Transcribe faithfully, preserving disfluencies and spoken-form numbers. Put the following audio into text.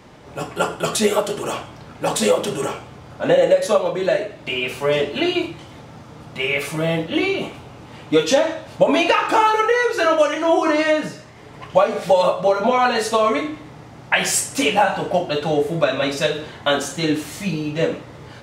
Lock, lock, lock, say how to do that. Lock, say how to do that. And then the next one will be like, differently. Differently. You check? But me got call no names and nobody know who it is. But, but, but the moral of the story, I still have to cook the tofu by myself and still feed them.